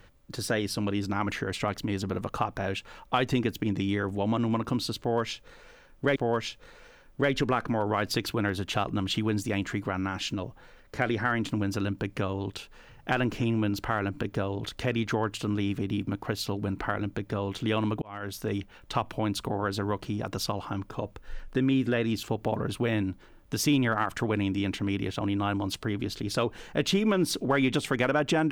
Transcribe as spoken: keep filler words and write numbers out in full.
To say somebody's an amateur strikes me as a bit of a cop-out. I think it's been the year of woman when it comes to sport. Sport. Rachel Blackmore rides six winners at Cheltenham. She wins the Aintree Grand National. Kelly Harrington wins Olympic gold. Ellen Keane wins Paralympic gold. Katie George Dunleavy and Eve McChrystal win Paralympic gold. Leona Maguire is the top point scorer as a rookie at the Solheim Cup. The Meath ladies footballers win the senior after winning the intermediate only nine months previously. So achievements where you just forget about gender.